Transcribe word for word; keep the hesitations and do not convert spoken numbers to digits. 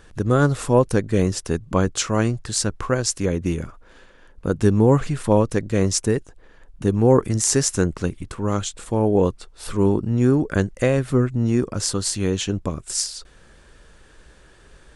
The man fought against it by trying to suppress the idea, but the more he fought against it, the more insistently it rushed forward through new and ever new association paths.